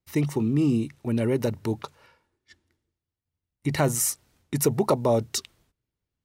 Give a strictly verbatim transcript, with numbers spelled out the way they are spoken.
think for me, when I read that book, it has it's a book about